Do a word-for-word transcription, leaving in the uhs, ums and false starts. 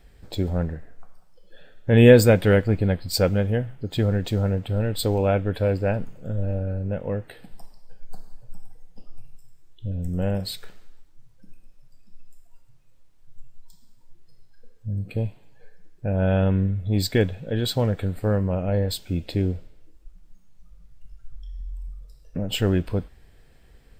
two hundred. And he has that directly connected subnet here, the two hundred, two hundred, two hundred, so we'll advertise that. Uh, network. And mask. Okay. Um, he's good. I just want to confirm uh, I S P two. Not sure we put